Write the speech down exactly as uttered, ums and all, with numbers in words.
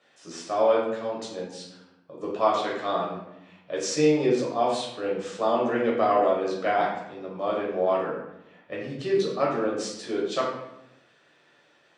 The stolid countenance of the Pasha Khan, at seeing his offspring floundering about on his back in the mud and water, and he gives utterance to a chuck